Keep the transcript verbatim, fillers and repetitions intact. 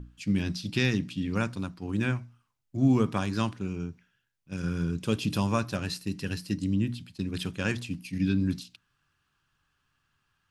tu mets un ticket et puis voilà, tu en as pour une heure. Ou euh, par exemple, euh, euh, toi, tu t'en vas, tu es resté, t'es resté dix minutes, et puis tu as une voiture qui arrive, tu, tu lui donnes le ticket.